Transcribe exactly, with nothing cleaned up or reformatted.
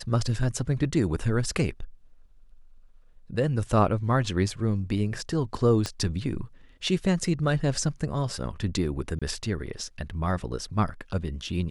must have had something to do with her escape. Then the thought of Marjorie's room being still closed to view, she fancied might have something also to do with the mysterious and marvelous mark of ingenious